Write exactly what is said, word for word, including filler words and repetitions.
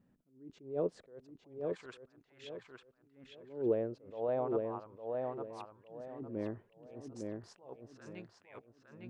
reaching the outskirts, reaching the outskirts, pictures, plantation, lowlands, the lay on the bottom, the lay on the bottom, the lay on the mare, slope, sending slope, sending